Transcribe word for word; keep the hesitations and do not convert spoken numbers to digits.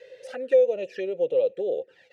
삼 개월간의 추이를 보더라도